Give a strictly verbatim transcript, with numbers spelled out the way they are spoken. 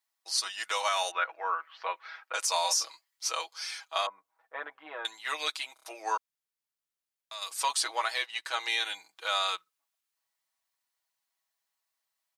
So you know how all that works. So that's awesome. So, um, and again, you're looking for uh, folks that want to have you come in and uh,